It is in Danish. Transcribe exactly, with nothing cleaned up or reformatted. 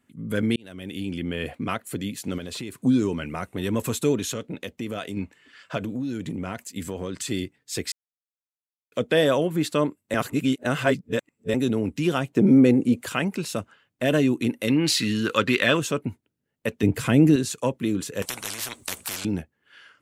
hvad mener man egentlig med magt? Fordi når man er chef, udøver man magt. Men jeg må forstå det sådan, at det var en, har du udøvet din magt i forhold til sex? Og der er jeg overbevist om, at jeg har ikke nogen direkte, men i krænkelser er der jo en anden side, og det er jo sådan, at den krænkedes oplevelse er den, der ligesom er gældende.